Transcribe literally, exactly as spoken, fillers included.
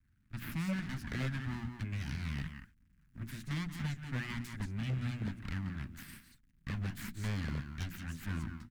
The field is audible in the air, which starts to create the mingling of elements, and which there as a result.